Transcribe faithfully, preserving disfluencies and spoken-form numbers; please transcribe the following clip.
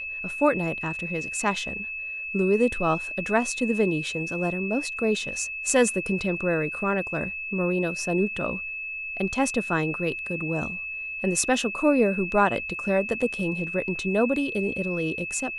A fortnight after his accession, Louis the Twelfth addressed to the Venetians a letter most gracious, says the contemporary chronicler Marino Sanuto, and testifying great goodwill, and the special courier who brought it declared that the king had written to nobody in Italy except